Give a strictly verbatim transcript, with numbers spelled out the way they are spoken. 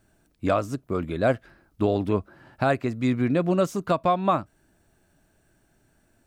Yazlık bölgeler doldu. Herkes birbirine bu nasıl kapanma